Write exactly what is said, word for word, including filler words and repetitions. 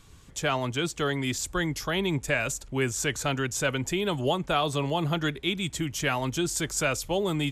Challenges during the spring training test, with six hundred seventeen of one thousand one hundred eighty-two challenges successful in the